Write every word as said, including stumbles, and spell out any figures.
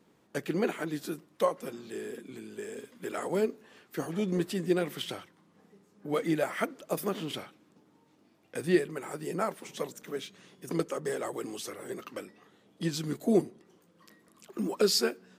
لكن المنحة اللي تعطى للأعوان في حدود مئتين دينار في الشهر وإلى حد اثناش شهر. هذه المنحة هذه نعرفوا الشرط كيفاش يتمتع بها الأعوان المسترعين قبل. يلزم يكون المؤسسة